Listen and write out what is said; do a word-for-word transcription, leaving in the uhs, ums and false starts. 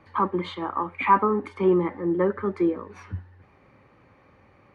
publisher of travel entertainment and local deals.